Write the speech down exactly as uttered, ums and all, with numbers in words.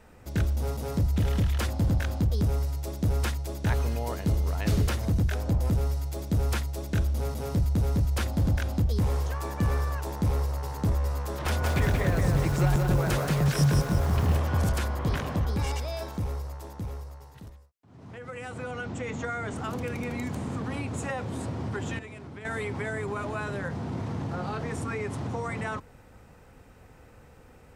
McLemore and Riley. Purecast, exactly what I like. Hey everybody, how's it going? I'm Chase Jarvis. I'm going to give you three tips for shooting in very, very wet weather. Uh, obviously, it's pouring down.